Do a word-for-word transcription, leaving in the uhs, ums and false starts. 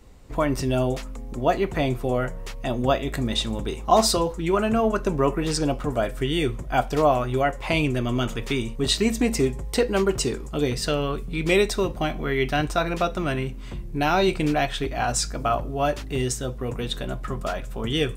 Important to know what you're paying for and what your commission will be. Also, you want to know what the brokerage is going to provide for you. After all, you are paying them a monthly fee, which leads me to tip number two. Okay, so you made it to a point where you're done talking about the money. Now you can actually ask about what is the brokerage going to provide for you.